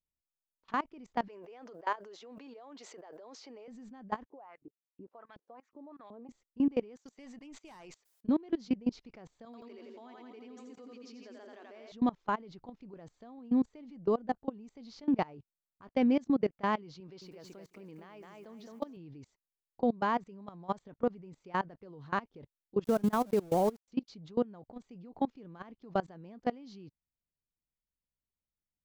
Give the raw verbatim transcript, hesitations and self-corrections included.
Hacker está vendendo dados de um bilhão de cidadãos chineses na Dark Web. Informações como nomes, endereços residenciais, números de identificação e telefone teriam sido obtidas através de uma falha de configuração em um servidor da polícia de Xangai. Até mesmo detalhes de investigações criminais estão disponíveis. Com base em uma amostra providenciada pelo hacker, o jornal The Wall Street Journal conseguiu confirmar que o vazamento é legítimo.